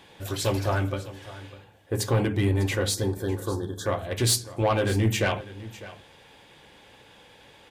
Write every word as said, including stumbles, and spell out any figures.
for some time, but it's going to be an interesting thing for me to try. I just wanted a new challenge.